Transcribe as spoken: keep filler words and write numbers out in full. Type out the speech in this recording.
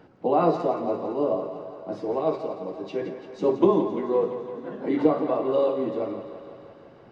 Well, I was talking about the love. I said, well, I was talking about the chicken. So boom, we wrote, are you talking about love? Are you talking about...